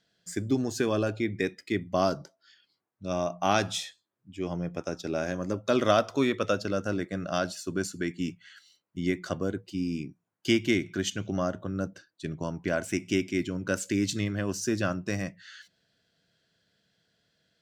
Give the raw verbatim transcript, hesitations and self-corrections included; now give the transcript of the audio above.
सिद्धू मूसेवाला की डेथ के बाद आज जो हमें पता चला है, मतलब कल रात को ये पता चला था, लेकिन आज सुबह सुबह की ये खबर कि के के कृष्ण कुमार कुन्नत, जिनको हम प्यार से के के, जो उनका स्टेज नेम है, उससे जानते हैं,